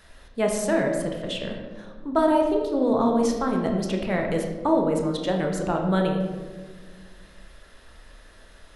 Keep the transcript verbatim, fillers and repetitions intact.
Yes, sir, said Fisher. But I think you will always find that Mister Carrot is always most generous about money.